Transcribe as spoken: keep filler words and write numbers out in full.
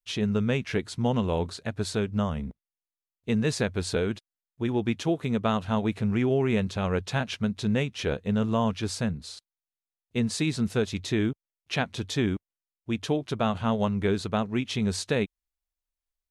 in The Matrix Monologues Episode nine. In this episode, we will be talking about how we can reorient our attachment to nature in a larger sense. In Season thirty-two, Chapter two, we talked about how one goes about reaching a state